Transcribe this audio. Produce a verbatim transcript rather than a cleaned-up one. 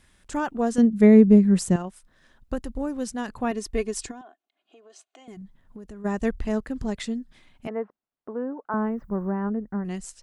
Trot wasn't very big herself, but the boy was not quite as big as Trot. He was thin, with a rather pale complexion, and his blue eyes were round and earnest.